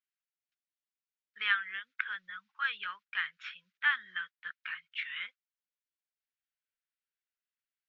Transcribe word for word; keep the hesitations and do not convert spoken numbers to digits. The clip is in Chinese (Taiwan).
两人可能会有感情淡了的感觉。